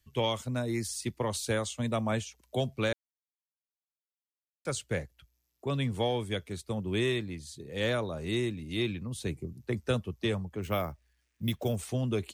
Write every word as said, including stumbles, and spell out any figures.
torna esse processo ainda mais complexo. Aspecto. Quando envolve a questão do eles, ela, ele, ele, não sei, tem tanto termo que eu já me confundo aqui.